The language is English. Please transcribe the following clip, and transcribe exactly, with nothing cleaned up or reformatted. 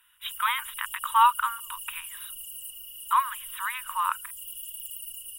She glanced at the clock on the bookcase. Only three o'clock.